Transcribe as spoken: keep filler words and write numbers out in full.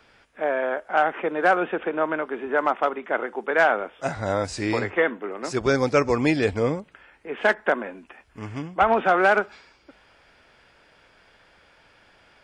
eh, ha generado ese fenómeno que se llama fábricas recuperadas. Ajá, sí. Por ejemplo, ¿no? Se pueden contar por miles, ¿no? Exactamente. Uh-huh. Vamos a hablar